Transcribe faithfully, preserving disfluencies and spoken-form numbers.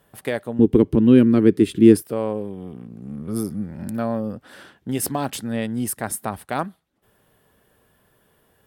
jaką mu proponują, nawet jeśli jest to no, niesmaczna, niska stawka.